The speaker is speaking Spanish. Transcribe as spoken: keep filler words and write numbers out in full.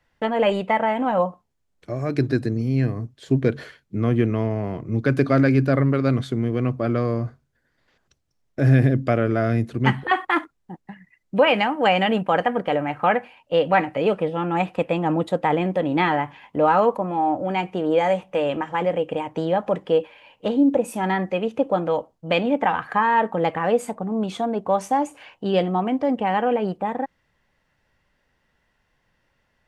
tocando la guitarra de nuevo. Ah, qué entretenido, súper. No, yo no, nunca he tocado la guitarra en verdad, no soy muy bueno para los, para los instrumentos. Bueno, bueno, no importa porque a lo mejor, eh, bueno, te digo que yo no es que tenga mucho talento ni nada, lo hago como una actividad, este, más vale recreativa porque es impresionante, ¿viste? Cuando venís de trabajar con la cabeza, con un millón de cosas y el momento en que agarro la guitarra,